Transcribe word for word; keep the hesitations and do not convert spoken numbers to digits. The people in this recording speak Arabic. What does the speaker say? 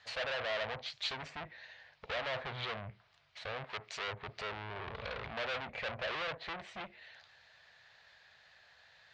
اتفرج على ماتش تشيلسي وانا في الجيم، فاهم؟ كنت كنت المره دي كان تقريبا تشيلسي